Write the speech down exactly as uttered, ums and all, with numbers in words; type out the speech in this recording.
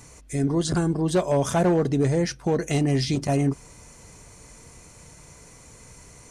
امروز هم روز آخر اردیبهشت پر انرژی ترین